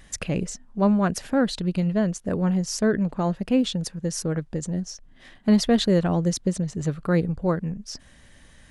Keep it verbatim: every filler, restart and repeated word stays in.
In this case, one wants first to be convinced that one has certain qualifications for this sort of business, and especially that all this business is of great importance.